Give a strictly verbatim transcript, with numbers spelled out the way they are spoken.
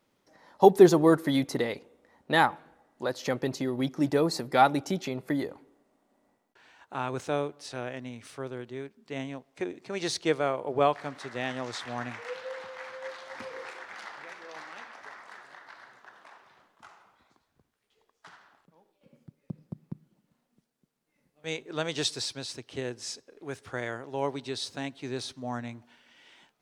Hope there's a word for you today. Now, let's jump into your weekly dose of godly teaching for you. Uh, without uh, any further ado, Daniel, can, can we just give a, a welcome to Daniel this morning? Let me, let me just dismiss the kids with prayer. Lord, we just thank you this morning